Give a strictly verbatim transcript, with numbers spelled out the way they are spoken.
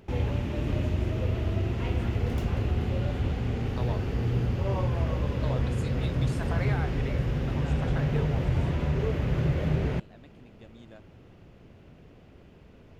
طبعا طبعا بس م- مش سفرية عائلية، انا ما شفتهاش عائلية خالص. الاماكن الجميلة